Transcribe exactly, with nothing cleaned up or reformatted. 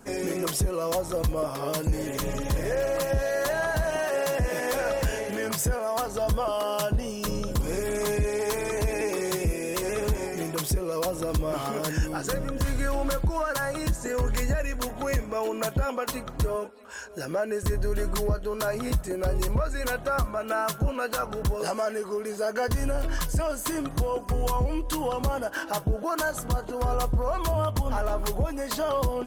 Mimi msela wa zamani, mimi msela wa zamani, mimi msela wa zamani. Asa mziki umekuwa rahisi, ukijaribu kuimba unatamba TikTok. Zamani si tulikuwa tunahiti na nyimbo zinatamba na hakuna cha kupost. Zamani kulizaga jina so simple, kuwa mtu wa maana hakukuwa na smart wala promo hakuna. Alafu kwenye show